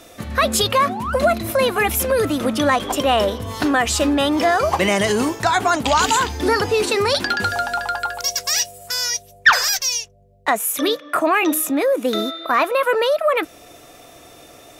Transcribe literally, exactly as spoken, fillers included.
Hi, Chica. What flavor of smoothie would you like today? Martian mango? Banana ooh? Garfon guava? Lilliputian leek? A sweet corn smoothie? Well, I've never made one of...